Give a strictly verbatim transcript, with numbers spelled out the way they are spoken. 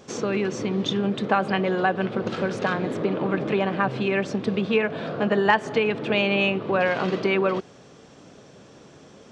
Soyuz in June two thousand eleven for the first time. It's been over three and a half years, and to be here on the last day of training, where on the day where we